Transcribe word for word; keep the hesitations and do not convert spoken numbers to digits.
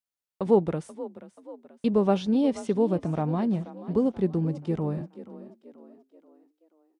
в образ. Ибо важнее всего в этом романе было придумать героя.